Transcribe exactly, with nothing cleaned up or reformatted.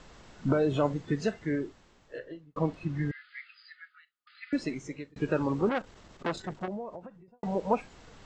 Bah, j'ai envie de te dire que euh, il contribue. C'est c'est qu'elle fait totalement le bonheur. Parce que pour moi, en fait, déjà, moi, moi, je